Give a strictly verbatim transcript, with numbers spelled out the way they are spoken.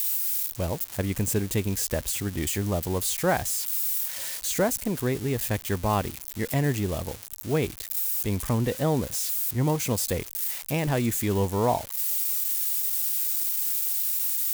Well, have you considered taking steps to reduce your level of stress? Stress can greatly affect your body, your energy level, weight, being prone to illness, your emotional state, and how you feel overall.